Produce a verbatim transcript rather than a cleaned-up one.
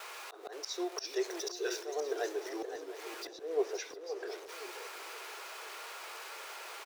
Am Anzug steckt des Öfteren eine Blume, die Ruhe versprechen kann.